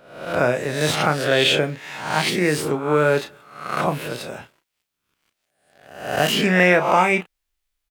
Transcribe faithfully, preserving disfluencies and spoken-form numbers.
uh, in this translation actually is the word comforter. That he may abide